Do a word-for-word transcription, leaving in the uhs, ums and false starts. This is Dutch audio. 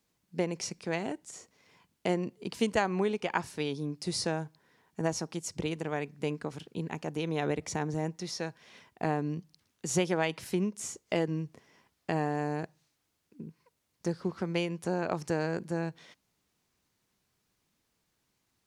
ben ik ze kwijt. En ik vind dat een moeilijke afweging tussen... En dat is ook iets breder waar ik denk over in academia werkzaam zijn. Tussen um, zeggen wat ik vind en uh, de goedgemeente of de... de